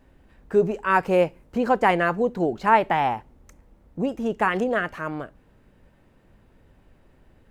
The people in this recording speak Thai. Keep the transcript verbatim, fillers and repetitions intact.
คือพี่อาร์เคพี่เข้าใจนะพูดถูกใช่แต่วิธีการที่นาทำอ่ะ